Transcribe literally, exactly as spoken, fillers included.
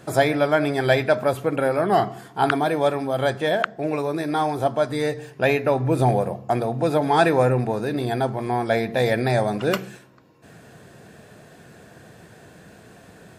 சைட்லலாம் நீங்கள் லைட்டாக ப்ரெஸ் பண்ணுறதுலனோ அந்த மாதிரி வரும் வர்றச்சே உங்களுக்கு வந்து என்ன ஆகும், சப்பாத்தி லைட்டாக உப்புசம் வரும். அந்த உப்புசம் மாதிரி வரும்போது நீங்கள் என்ன பண்ணணும், லைட்டாக எண்ணெயை வந்து